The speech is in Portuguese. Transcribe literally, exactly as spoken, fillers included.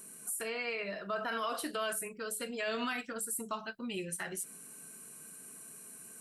Você botar no outdoor, assim, que você me ama e que você se importa comigo, sabe?